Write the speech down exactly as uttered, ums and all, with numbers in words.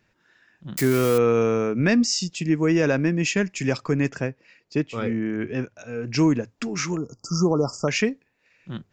mmh. que euh, même si tu les voyais à la même échelle, tu les reconnaîtrais. Tu sais, tu, ouais. euh, Joe, il a toujours, toujours l'air fâché. Mmh.